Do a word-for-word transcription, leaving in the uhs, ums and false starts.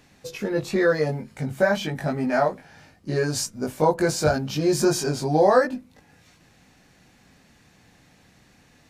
Trinitarian confession coming out is the focus on Jesus as Lord,